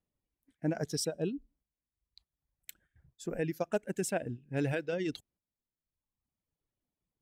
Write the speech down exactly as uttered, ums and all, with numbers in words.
أنا أتساءل سؤالي فقط، أتساءل هل هذا يدخل